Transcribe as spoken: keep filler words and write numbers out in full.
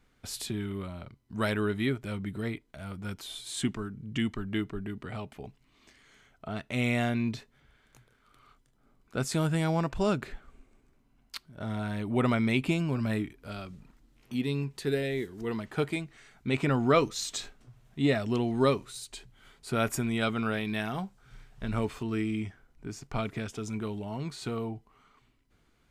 to uh, write a review. That would be great. Uh, that's super duper duper duper helpful. Uh, and that's the only thing I want to plug. Uh, what am I making? What am I uh, eating today? Or what am I cooking? Making a roast. Yeah, a little roast. So that's in the oven right now. And hopefully this podcast doesn't go long. So